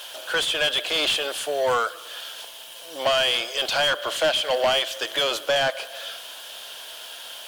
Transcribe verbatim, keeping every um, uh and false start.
Christian education for my entire professional life that goes back